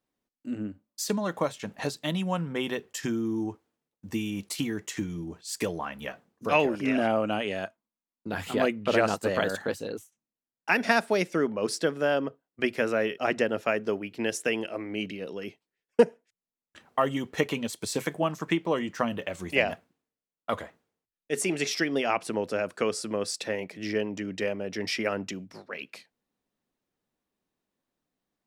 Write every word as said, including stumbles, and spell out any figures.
Mm-hmm. Similar question. Has anyone made it to the tier two skill line yet? Oh, yeah. No, not yet. Not I'm yet, like but just I'm not there. Surprised Chris is. I'm halfway through most of them because I identified the weakness thing immediately. Are you picking a specific one for people, or are you trying to everything? Yeah. Okay. It seems extremely optimal to have Cosmos tank, Jin do damage, and Xian do break.